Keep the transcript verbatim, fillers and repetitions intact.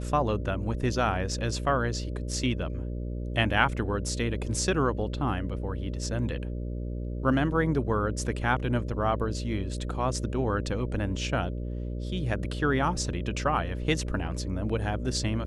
followed them with his eyes as far as he could see them, and afterwards stayed a considerable time before he descended. Remembering the words the captain of the robbers used to cause the door to open and shut, he had the curiosity to try if his pronouncing them would have the same